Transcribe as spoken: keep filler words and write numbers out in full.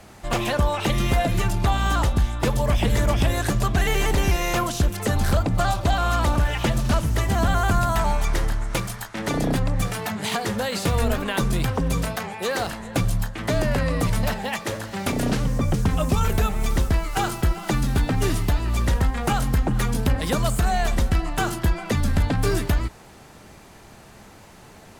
روحي روحي يا يما يا روحي روحي خطبيني وشفت الخطابة رايحين قصدنا الحال ما يشاور ابن عمي ياه ابردم اه اه يلا صير